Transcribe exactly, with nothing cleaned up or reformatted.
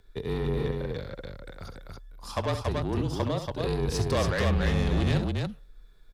خبر خبر خبر ستة وأربعين وينر